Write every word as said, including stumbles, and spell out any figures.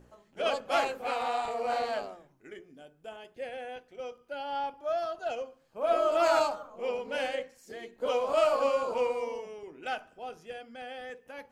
Goodbye, farewell. Lune Dunkerque, l'Octa Bordeaux. Oh, oh, au Mexico. Oh, oh, oh. La troisième est à